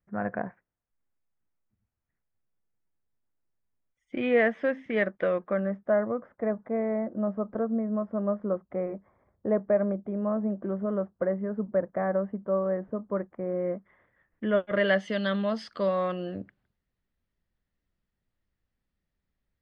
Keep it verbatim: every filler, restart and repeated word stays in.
marcas. Sí, eso es cierto. Con Starbucks creo que nosotros mismos somos los que le permitimos incluso los precios súper caros y todo eso porque lo relacionamos con,